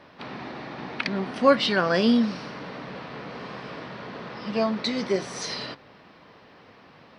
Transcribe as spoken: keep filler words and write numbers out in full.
And unfortunately, I don't do this